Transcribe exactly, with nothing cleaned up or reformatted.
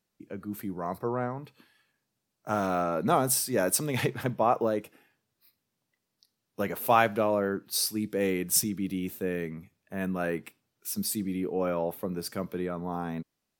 a goofy romp around. Uh, no, it's yeah, it's something I, I bought like like a five dollar sleep aid C B D thing and like some C B D oil from this company online.